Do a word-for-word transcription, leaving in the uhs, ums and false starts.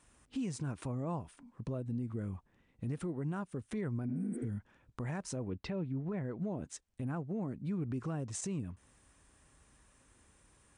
"He is not far off," replied the Negro, "and if it were not for fear of my mother, perhaps I would tell you where at once, and I warrant you would be glad to see him."